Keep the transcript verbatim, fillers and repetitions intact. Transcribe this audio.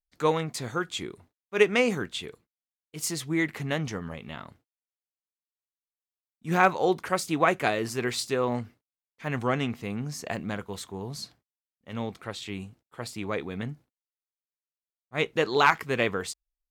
going to hurt you, but it may hurt you. It's this weird conundrum right now. You have old crusty white guys that are still kind of running things at medical schools, and old crusty, crusty white women, right, that lack the diversity.